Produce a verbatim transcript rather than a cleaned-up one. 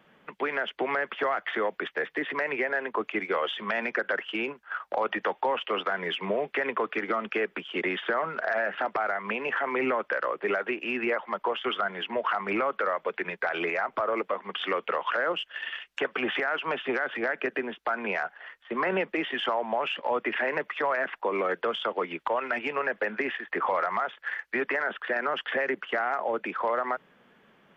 που είναι ας πούμε πιο αξιόπιστες. Τι σημαίνει για ένα νοικοκυριό? Σημαίνει καταρχήν ότι το κόστος δανεισμού και νοικοκυριών και επιχειρήσεων ε, θα παραμείνει χαμηλότερο. Δηλαδή ήδη έχουμε κόστος δανεισμού χαμηλότερο από την Ιταλία, παρόλο που έχουμε ψηλότερο χρέος, και πλησιάζουμε σιγά σιγά και την Ισπανία. Σημαίνει επίσης όμως ότι θα είναι πιο εύκολο εντός εισαγωγικών να γίνουν επενδύσεις στη χώρα μας, διότι ένας ξένος ξέρει πια ότι η χώρα μας